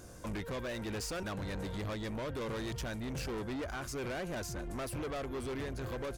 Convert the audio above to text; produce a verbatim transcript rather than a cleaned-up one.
آمریکا و انگلستان نمایندگی‌های ما دارای چندین شعبه اخذ رأی هستند. مسئول برگزاری انتخابات